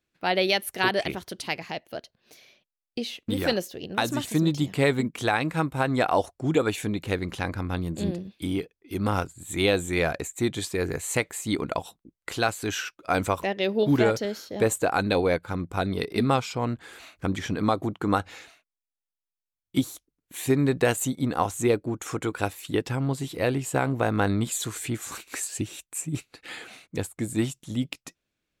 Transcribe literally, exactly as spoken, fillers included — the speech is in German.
weil der jetzt gerade okay. einfach total gehypt wird. Ich, wie ja. findest du ihn? Was also ich finde die Calvin Klein-Kampagne auch gut, aber ich finde Calvin Klein-Kampagnen sind mm. eh immer sehr, sehr ästhetisch, sehr, sehr sexy und auch klassisch einfach gute, ja. beste Underwear-Kampagne immer schon. Haben die schon immer gut gemacht. Ich finde, dass sie ihn auch sehr gut fotografiert haben, muss ich ehrlich sagen, weil man nicht so viel vom Gesicht sieht. Das Gesicht liegt